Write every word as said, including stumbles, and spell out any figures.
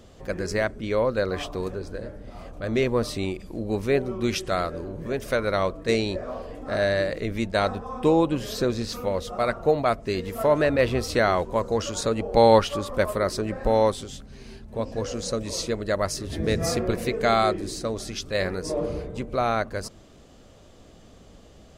Décadas é a pior delas todas, né? Mas mesmo assim, o governo do Estado, o governo federal tem é, envidado todos os seus esforços para combater de forma emergencial, com a construção de postos, perfuração de poços, com a construção de sistemas de abastecimento simplificados, são cisternas de placas.